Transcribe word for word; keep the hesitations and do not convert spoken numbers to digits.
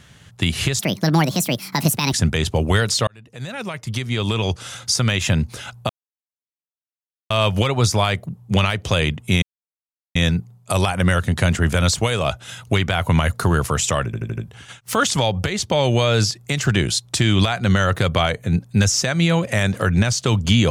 the history, a little more of the history of Hispanics in baseball, where it started. And then I'd like to give you a little summation of, of what it was like when I played in, in a Latin American country, Venezuela, way back when my career first started. First of all, baseball was introduced to Latin America by Nascimento and Ernesto Gil.